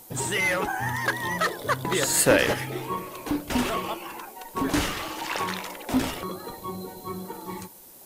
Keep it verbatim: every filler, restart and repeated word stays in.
Save. Save.